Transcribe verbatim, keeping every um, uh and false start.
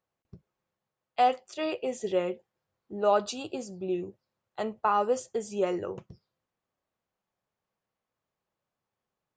Erthrae is red, Logi is blue, and Pavis is yellow.